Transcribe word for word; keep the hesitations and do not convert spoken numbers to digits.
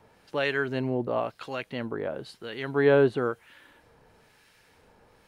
Later, then we'll uh, collect embryos. The embryos are